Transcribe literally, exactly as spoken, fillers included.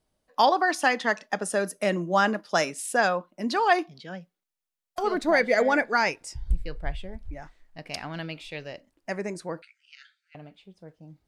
All of our Sidetracked episodes in one place. So enjoy. Enjoy. Celebratory of you. I want it right. You feel pressure? Yeah. Okay. I want to make sure that everything's working. Yeah. I gotta make sure it's working.